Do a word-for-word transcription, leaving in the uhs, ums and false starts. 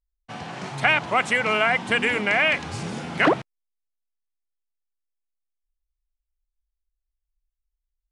Tap what you'd like to do next. Go.